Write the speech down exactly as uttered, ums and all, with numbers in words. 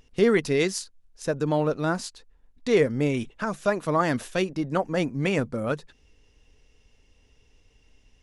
"Here it is," said the Mole at last. "Dear me, how thankful I am fate did not make me a bird."